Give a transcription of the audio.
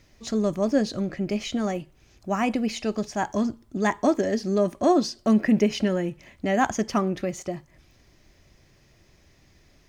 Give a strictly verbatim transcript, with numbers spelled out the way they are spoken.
to love others unconditionally? Why do we struggle to let, us, let others love us unconditionally? Now that's a tongue twister.